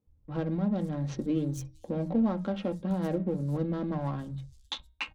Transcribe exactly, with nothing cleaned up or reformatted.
harimu abanansi baingi kwonka owakashatu aharibo niwe maama wangye.